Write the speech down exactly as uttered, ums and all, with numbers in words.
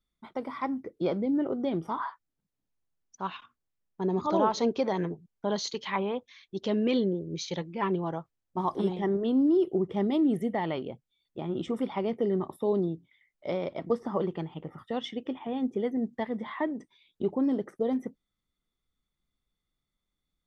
محتاجة حد يقدمنا لقدام، صح؟ صح. ما انا مختاره خلاص. عشان كده، انا مختاره شريك حياه يكملني مش يرجعني ورا. ما هو تمام. يكملني وكمان يزيد عليا، يعني يشوف الحاجات اللي ناقصاني. آه، بص هقول لك انا حاجه في اختيار شريك الحياه، انت لازم تاخدي حد يكون الاكسبيرينس